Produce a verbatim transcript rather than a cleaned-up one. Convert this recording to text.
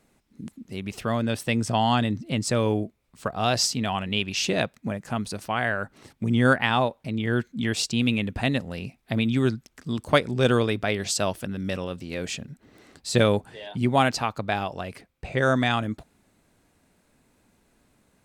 they'd be throwing those things on. And, and so for us, you know, on a Navy ship, when it comes to fire, when you're out and you're you're steaming independently, I mean, you were quite literally by yourself in the middle of the ocean. So yeah. you want to talk about like paramount importance.